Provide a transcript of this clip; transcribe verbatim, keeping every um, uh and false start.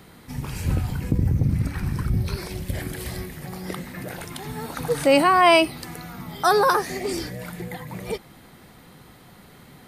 Say hi. Hola.